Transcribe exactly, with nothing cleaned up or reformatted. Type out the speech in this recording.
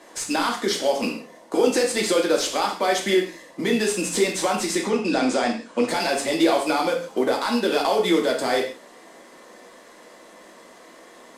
Nachgesprochen. Grundsätzlich sollte das Sprachbeispiel mindestens zehn bis zwanzig Sekunden lang sein und kann als Handyaufnahme oder andere Audiodatei